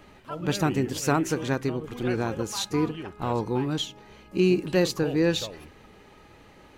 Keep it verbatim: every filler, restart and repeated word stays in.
bastante interessantes, a que já tive a oportunidade de assistir a algumas, e desta vez